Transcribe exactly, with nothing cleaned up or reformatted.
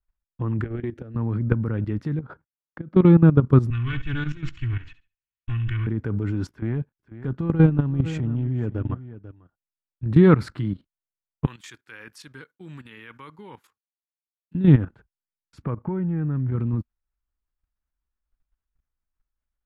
Он говорит о новых добродетелях, которые надо познавать и разыскивать. Он говорит о божестве, которое нам еще неведомо. Дерзкий. Он считает себя умнее богов. Нет, спокойнее нам вернуться.